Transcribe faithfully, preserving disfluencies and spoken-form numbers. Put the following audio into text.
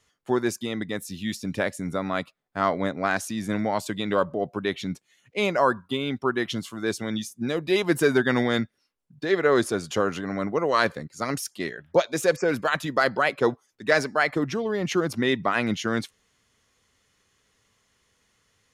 for this game against the Houston Texans, unlike how it went last season. We'll also get into our bold predictions and our game predictions for this one. You know, David says they're going to win. David always says the Chargers are going to win. What do I think? Because I'm scared. But this episode is brought to you by Brightco. The guys at Brightco Jewelry Insurance made buying insurance